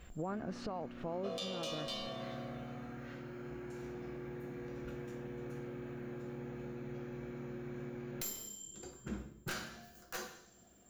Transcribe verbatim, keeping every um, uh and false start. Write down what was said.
One assault follows another.